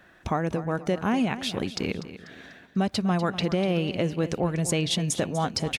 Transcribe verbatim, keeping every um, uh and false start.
part of the work that I actually do. Much of my work today is with organizations that want to